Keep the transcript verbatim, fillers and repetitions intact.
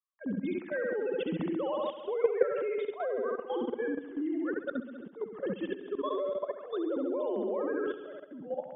Be careful that you do not spoil your case by your confidence in your senses of prejudice among by calling them well or respectable.